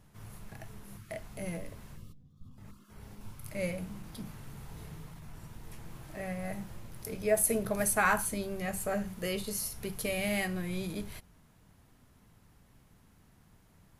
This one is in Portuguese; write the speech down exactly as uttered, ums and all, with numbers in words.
É, é, é, e assim, começar assim, nessa, desde pequeno e,